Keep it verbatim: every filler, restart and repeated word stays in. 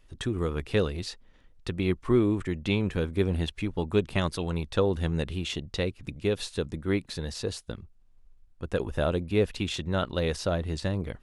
the tutor of Achilles, to be approved or deemed to have given his pupil good counsel when he told him that he should take the gifts of the Greeks and assist them, but that without a gift he should not lay aside his anger.